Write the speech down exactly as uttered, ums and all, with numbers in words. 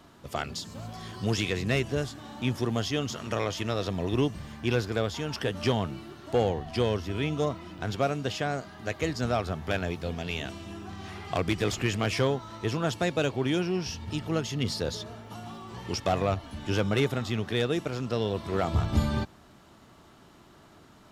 de fans. Músiques inèdites, informacions relacionades amb el grup i les gravacions que John, Paul, George i Ringo ens varen deixar d'aquells Nadals en plena Beatlemania. El Beatles Christmas Show és un espai per a curiosos i col·leccionistes. Us parla Josep Maria Francino, creador i presentador del programa.